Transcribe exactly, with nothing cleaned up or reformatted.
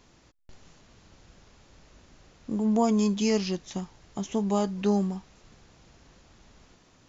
губа не держится особо от дома